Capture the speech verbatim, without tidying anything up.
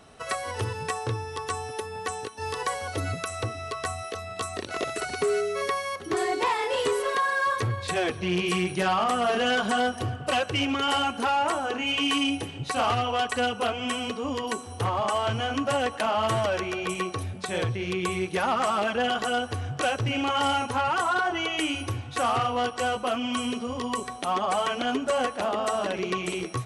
छठी ग्यारह प्रतिमाधारी श्रावक बंधु आनंदकारी। छठी ग्यारह प्रतिमाधारी श्रावक बंधु आनंदकारी।